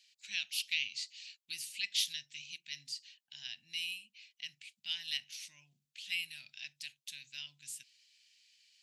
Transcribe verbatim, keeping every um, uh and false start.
crouch gait with flexion at the hip and uh, knee and bilateral plano abductor valgus.